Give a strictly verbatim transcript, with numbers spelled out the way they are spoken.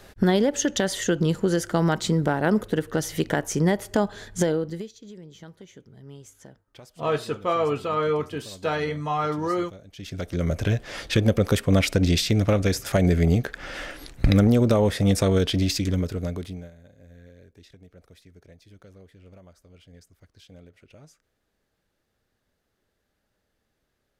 Najlepszy czas wśród nich uzyskał Marcin Baran, który w klasyfikacji netto zajął dwieście dziewięćdziesiąte siódme miejsce. I suppose I ought to stay in my room. trzydzieści dwa kilometry, średnia prędkość ponad czterdzieści, naprawdę jest to fajny wynik. Mnie udało się niecałe trzydzieści kilometrów na godzinę tej średniej prędkości wykręcić. Okazało się, że w ramach stowarzyszenia jest to faktycznie najlepszy czas.